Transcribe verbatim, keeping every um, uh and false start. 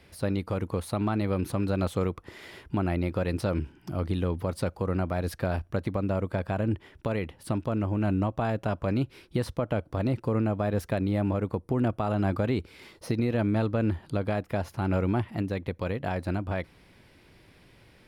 सैनिकहरूको सम्मान एवं सम्झना स्वरूप मनाइने गरिन्छ। अघिल्लो वर्ष कोरोना भाइरसका प्रतिबन्धहरूका कारण परेड सम्पन्न हुन नपाए तापनि यसपटक भने कोरोना भाइरसका नियमहरूको पूर्ण पालना गरी सिडनी र मेलबर्न लगायतका स्थानहरूमा एन्जाक्टे परेड आयोजना भएको